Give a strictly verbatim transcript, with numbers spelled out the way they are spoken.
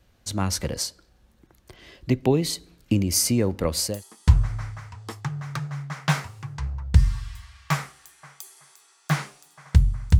as máscaras. Depois, inicia o processo